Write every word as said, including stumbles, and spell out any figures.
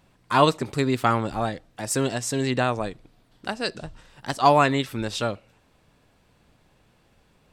I was completely fine with. I like as soon as soon as he died, I was like, that's it. That's all I need from this show.